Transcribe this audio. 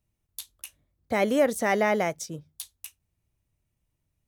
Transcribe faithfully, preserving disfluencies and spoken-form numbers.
Taliyar ta lalace.